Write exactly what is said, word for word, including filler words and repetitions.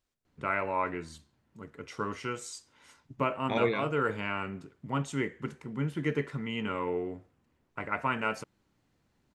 dialogue is like atrocious. But on Oh the yeah. other hand, once we once we get to Camino, like I find that's